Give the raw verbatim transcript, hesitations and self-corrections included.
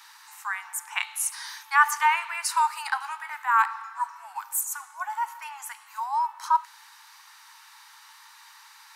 friends' pets. Now today we're talking a little bit about rewards. So what are the things that your pup